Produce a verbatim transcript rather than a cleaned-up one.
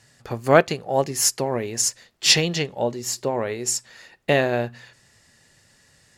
perverting all these stories, changing all these stories, uh,